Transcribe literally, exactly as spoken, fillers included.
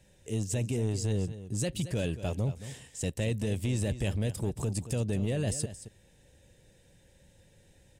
Zapicole, pardon. Cette aide vise à permettre aux producteurs de miel à se...